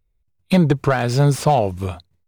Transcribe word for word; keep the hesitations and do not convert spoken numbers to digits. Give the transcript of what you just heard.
in the presence of.